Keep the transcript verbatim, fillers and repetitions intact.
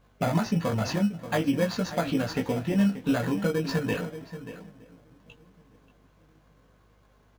Para más información, hay diversas páginas que contienen la ruta del sendero.